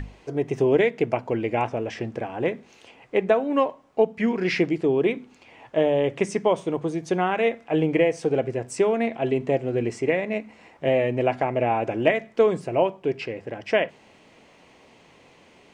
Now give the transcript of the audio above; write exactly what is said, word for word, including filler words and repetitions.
trasmettitore che va collegato alla centrale e da uno o più ricevitori eh, che si possono posizionare all'ingresso dell'abitazione, all'interno delle sirene, eh, nella camera da letto, in salotto, eccetera. Cioè